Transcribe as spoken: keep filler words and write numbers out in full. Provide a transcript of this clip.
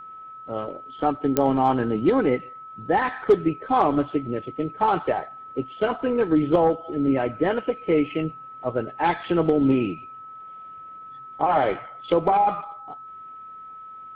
uh, something going on in the unit, that could become a significant contact. It's something that results in the identification of an actionable need. All right, so Bob,